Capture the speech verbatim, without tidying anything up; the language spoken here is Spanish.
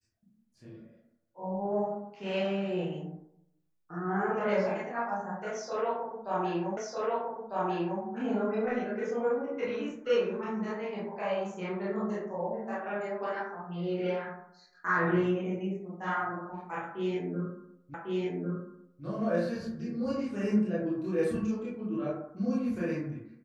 Ok. Ah, por eso es que te la pasaste solo con tu amigo, solo con tu amigo. Ay, no me imagino que eso fue muy triste. Imagínate en época de diciembre, en donde todos están reunidos con la familia, alegres, disfrutando, compartiendo, compartiendo. No, no, eso es di- muy diferente la cultura, es un choque cultural muy diferente.